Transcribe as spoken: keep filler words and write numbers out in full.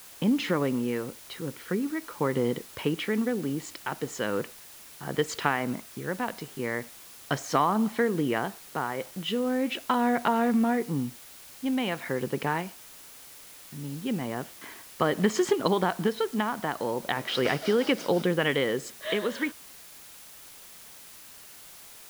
introing you to a pre-recorded, patron-released episode. Uh, this time, you're about to hear A Song for Leah by George R R. Martin. You may have heard of the guy. I mean, you may have. But this is an old... This was not that old, actually. I feel like it's older than it is. It was... Re-